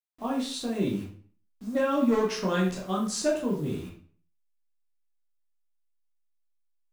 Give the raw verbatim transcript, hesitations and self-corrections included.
I say, now you're trying to unsettle me.